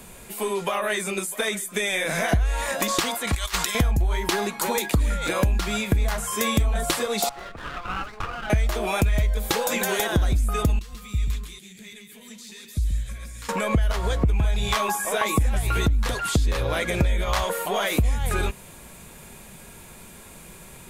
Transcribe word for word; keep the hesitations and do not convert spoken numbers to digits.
Food by raising the stakes then. These streets will go down, boy, really quick. Don't be V I C on that silly shit. I ain't the one to act the fully with. Life still a movie and we getting paid in fully chips. No matter what the money on sight, I spit dope shit like a nigga off white. To the